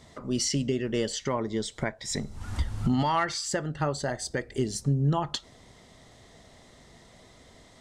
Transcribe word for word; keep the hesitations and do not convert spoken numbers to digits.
we see day-to-day astrologers practicing. Mars seventh house aspect is not